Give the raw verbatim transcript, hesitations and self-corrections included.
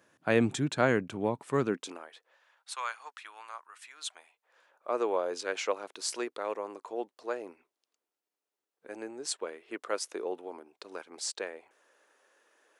I am too tired to walk further tonight, so I hope you will not refuse me. Otherwise I shall have to sleep out on the cold plain." And in this way he pressed the old woman to let him stay.